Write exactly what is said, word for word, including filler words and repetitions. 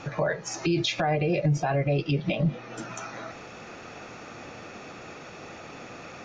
reports each Friday and Saturday evening.